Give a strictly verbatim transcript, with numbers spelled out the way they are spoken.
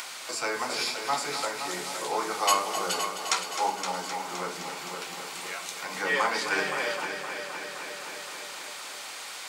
To say massive, massive thank you for all your hard work organising the wedding and your management.